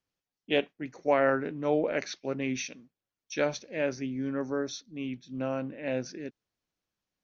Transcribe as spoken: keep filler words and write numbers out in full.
It required no explanation, just as the universe needs none as it